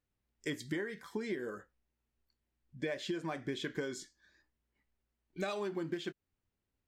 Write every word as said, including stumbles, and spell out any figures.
it's very clear that she doesn't like Bishop, because not only when Bishop